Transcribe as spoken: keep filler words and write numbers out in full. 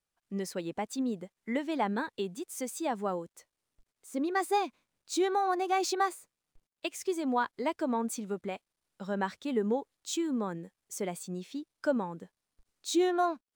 Ne soyez pas timide, levez la main et dites ceci à voix haute. Sumimasen, chūmon onegai shimasu. Excusez-moi, la commande s'il vous plaît. Remarquez le mot chūmon, cela signifie commande. Chūmon